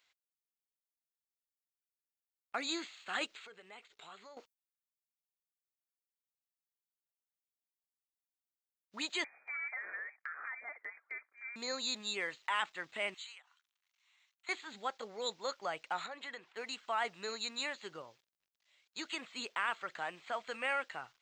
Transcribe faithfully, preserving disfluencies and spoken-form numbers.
Are you psyched for the next puzzle? We just million years after Pangaea. This is what the world looked like one hundred thirty-five million years ago. You can see Africa and South America.